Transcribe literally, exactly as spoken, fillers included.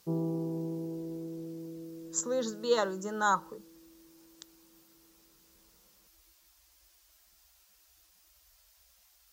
Слышь, Сбер, иди нахуй.